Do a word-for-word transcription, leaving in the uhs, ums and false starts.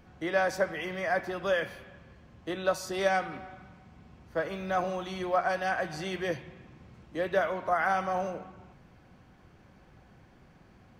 إلى سبعمائة ضعف، إلا الصيام فإنه لي وأنا أجزي به. يدع طعامه